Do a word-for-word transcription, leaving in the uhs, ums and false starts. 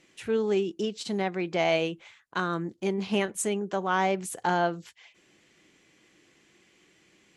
truly each and every day um, enhancing the lives of